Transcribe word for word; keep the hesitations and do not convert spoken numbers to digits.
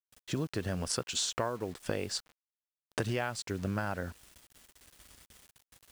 She looked at him with such a startled face that he asked her the matter.